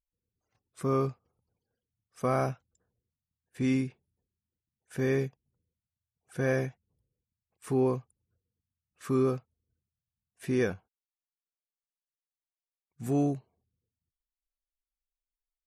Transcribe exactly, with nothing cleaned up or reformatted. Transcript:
phơ, pha, phi, phê, phe, phua, phưa, phia. Vu,